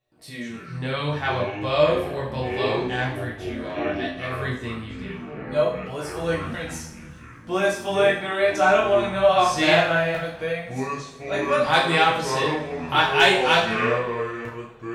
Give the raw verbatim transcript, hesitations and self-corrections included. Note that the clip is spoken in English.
to know how above or below average you are at everything you do. Nope, blissful ignorance. Blissful ignorance. I don't want to know how See, bad I am at things. Like, what? I'm the opposite. I, I, I,